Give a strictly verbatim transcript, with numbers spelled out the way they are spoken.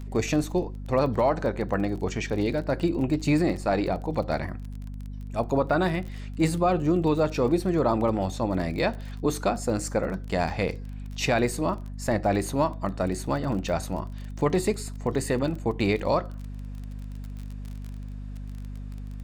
Questions को थोड़ा broad करके पढ़ने की कोशिश करिएगा ताकि उनकी चीज़ें सारी आपको पता रहें। आपको बताना है कि इस बार जून दो हज़ार चौबीस में जो रामगढ़ महोत्सव मनाया गया उसका संस्करण क्या है, छियालीसवां, सैंतालीसवां, अड़तालीसवां या उनचासवां, छियालीस, सैंतालीस, अड़तालीस और